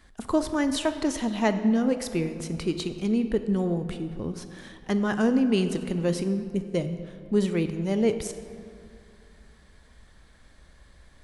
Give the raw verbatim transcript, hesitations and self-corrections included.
Of course, my instructors had had no experience in teaching any but normal pupils, and my only means of conversing with them was reading their lips.